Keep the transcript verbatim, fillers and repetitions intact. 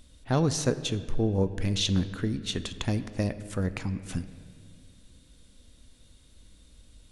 How is such a poor, passionate creature to take that for a comfort?